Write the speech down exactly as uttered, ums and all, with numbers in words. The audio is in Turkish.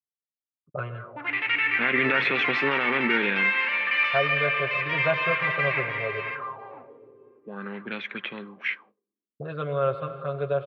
Aynen. Her gün ders çalışmasına rağmen böyle yani. Her gün ders çalışması. Bir de ders çalışmasa nasıl olur bu? Yani o biraz kötü olmuş. Ne zaman arasam kanka ders